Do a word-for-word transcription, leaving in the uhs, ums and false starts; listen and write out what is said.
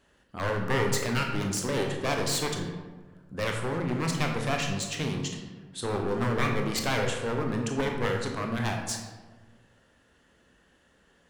Our birds cannot be enslaved, that is certain. Therefore, you must have the fashions changed, so it will no longer be stylish for women to wear birds upon their hats.